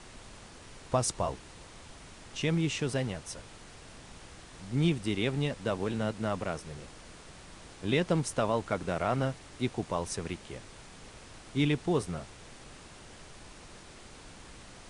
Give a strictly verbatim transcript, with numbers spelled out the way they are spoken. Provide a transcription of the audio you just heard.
Поспал. Чем еще заняться? Дни в деревне довольно однообразными. Летом вставал когда рано и купался в реке. Или поздно.